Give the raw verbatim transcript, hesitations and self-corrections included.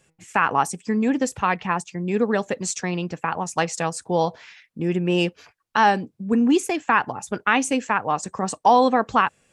fat loss. If you're new to this podcast, you're new to Real Fitness Training, to Fat Loss Lifestyle School, new to me. Um, when we say fat loss, when I say fat loss across all of our platforms,